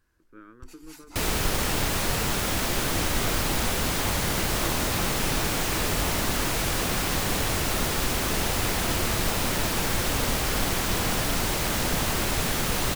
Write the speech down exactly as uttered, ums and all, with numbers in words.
Ale na pewno bardzo...